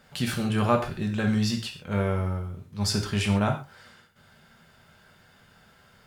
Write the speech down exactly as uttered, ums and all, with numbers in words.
qui font du rap et de la musique euh, dans cette région-là.